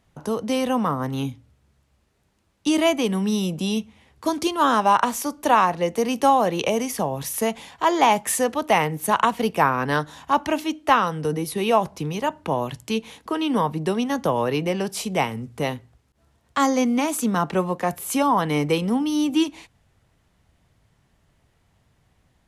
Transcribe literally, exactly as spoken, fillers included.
dei Romani. Il re dei Numidi continuava a sottrarre territori e risorse all'ex potenza africana, approfittando dei suoi ottimi rapporti con i nuovi dominatori dell'Occidente. All'ennesima provocazione dei Numidi,